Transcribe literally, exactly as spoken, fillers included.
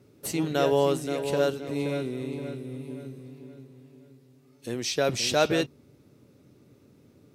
تیم نوازی کردیم امشب شب